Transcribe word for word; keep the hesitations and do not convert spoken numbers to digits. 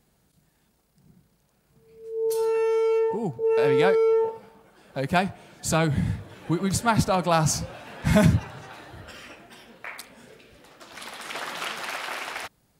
Ooh, there we go. Okay, so we, we've smashed our glass.